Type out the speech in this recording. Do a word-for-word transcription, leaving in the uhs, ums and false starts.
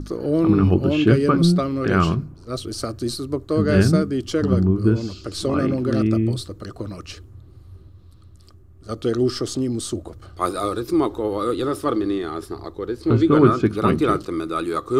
on, on ga jednostavno reši. Sad isto zbog toga je sad i Červak ono, persona non grata posta preko noći. Zato je rušao s njim u sukob. Pa recimo, ako, jedna stvar mi nije jasna, ako recimo vi garantirate medalju, ako je